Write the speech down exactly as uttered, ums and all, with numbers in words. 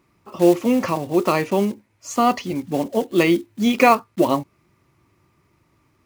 號風球好大風，沙田黃屋里依家還